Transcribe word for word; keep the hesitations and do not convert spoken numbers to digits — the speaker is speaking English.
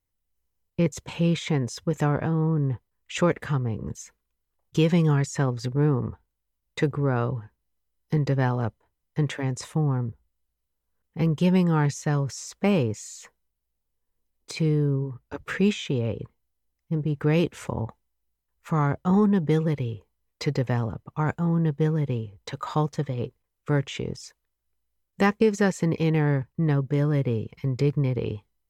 It's patience with our own shortcomings, giving ourselves room to grow and develop and transform, and giving ourselves space to appreciate and be grateful for our own ability to develop, our own ability to cultivate virtues. That gives us an inner nobility and dignity